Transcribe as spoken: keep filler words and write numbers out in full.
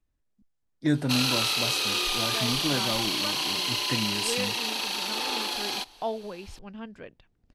Eu também gosto bastante. Eu acho Right, muito legal o, o, o, o tri, Eu assim. mesmo, tipo, não muito always one hundred.